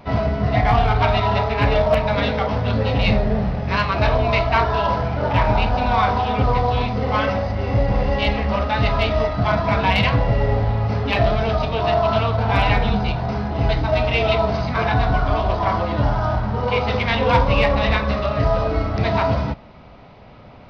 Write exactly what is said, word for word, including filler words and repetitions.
Me acabo de bajar del escenario de Puerta Mayor Punto Cine. Nada, mandar un besazo grandísimo a todos los que sois fans en el portal de Facebook Fans Tras la Era y a todos los chicos del Fotolog La Era Music. Un besazo increíble, muchísimas gracias por todo vuestro apoyo, que es el que me ayuda a seguir hasta adelante en todo esto. Un besazo.